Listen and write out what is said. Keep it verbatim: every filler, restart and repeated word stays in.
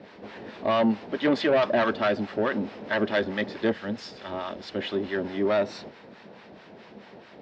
Um, but you don't see a lot of advertising for it, and advertising makes a difference, uh, especially here in the U S